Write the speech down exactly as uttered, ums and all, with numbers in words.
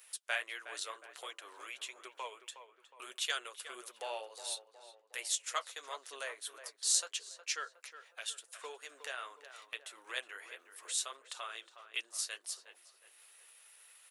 Spaniard was on the point of reaching the boat. Luciano threw the balls. They struck him on the legs with such a jerk as to throw him down and to render him for some time insensible.